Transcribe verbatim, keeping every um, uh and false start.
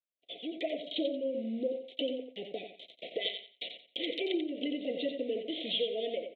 You guys don't know nothing about that. Anyways, ladies and gentlemen, this is your one.